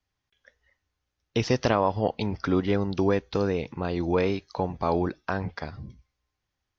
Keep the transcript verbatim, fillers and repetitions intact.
Ese trabajo incluye un dueto de My Way con Paul Anka.